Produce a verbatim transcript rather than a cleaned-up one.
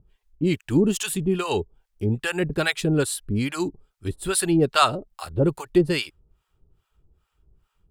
ఈ టూరిస్టు సిటీలో ఇంటర్నెట్ కనెక్షన్ల స్పీడు, విశ్వసనీయత అదరకొట్టేశాయి.